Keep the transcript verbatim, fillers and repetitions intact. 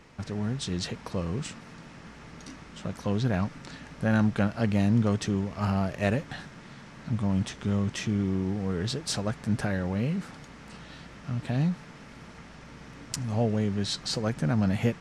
afterwards is hit close. So I close it out. Then I'm going to, again, go to uh, Edit. I'm going to go to, where is it? Select entire wave. Okay. The whole wave is selected. I'm going to hit